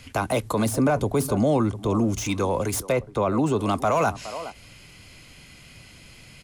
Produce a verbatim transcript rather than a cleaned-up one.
Ecco, mi è sembrato questo molto lucido rispetto all'uso di una parola